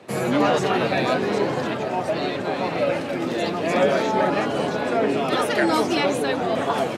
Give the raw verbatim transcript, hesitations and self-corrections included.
Yo soy novia y soy